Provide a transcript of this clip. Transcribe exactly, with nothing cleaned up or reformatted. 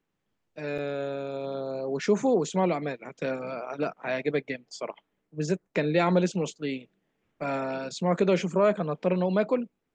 أه وشوفه واسمع له اعمال هت... لا هيعجبك جامد الصراحه. وبالذات كان ليه عمل اسمه اصليين، فاسمعه كده وشوف رايك. انا هضطر ان اقوم اكل،